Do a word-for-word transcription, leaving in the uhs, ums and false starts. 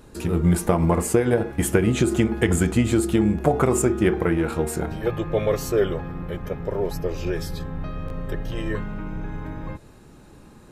местам Марселя, историческим, экзотическим, по красоте проехался. Еду по Марселю, это просто жесть. Такие